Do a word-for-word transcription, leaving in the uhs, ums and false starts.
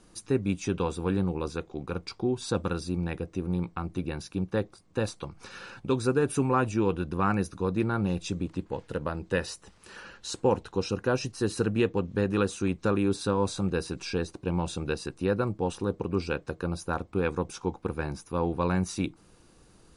te bit će dozvoljen ulazak u Grčku sa brzim negativnim antigenskim tek- testom, dok za decu mlađu od dvanaest godina neće biti potreban test. Sport. Košarkašice Srbije pobedile su Italiju sa osamdeset šest prema osamdeset jedan posle produžetaka na startu evropskog prvenstva u Valenciji.